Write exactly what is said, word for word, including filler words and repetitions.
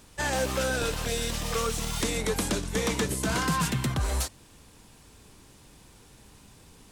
Этот бит просит двигаться, двигаться.